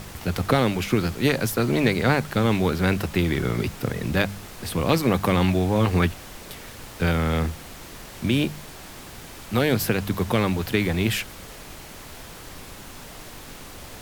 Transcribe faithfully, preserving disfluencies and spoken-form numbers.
Tehát a Columbo sorozat, ugye ezt az mindenki, hát Columbo, ez ment a tévében, mit tudom én, de szóval az van a Columboval, hogy ö, mi nagyon szerettük a Columbot régen is,